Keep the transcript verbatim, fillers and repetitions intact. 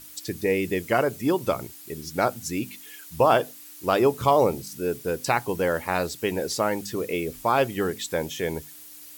today. They've got a deal done. It is not Zeke, but La'el Collins, the, the tackle there, has been assigned to a five-year extension.